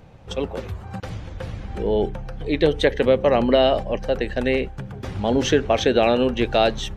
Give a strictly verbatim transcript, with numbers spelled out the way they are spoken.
চল করে। তো এইটা হচ্ছে একটা ব্যাপার। আমরা অর্থাৎ এখানে মানুষের পাশে দাঁড়ানোর যে কাজ